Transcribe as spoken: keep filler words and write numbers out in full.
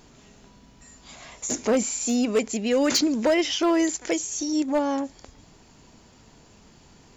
спасибо тебе очень большое спасибо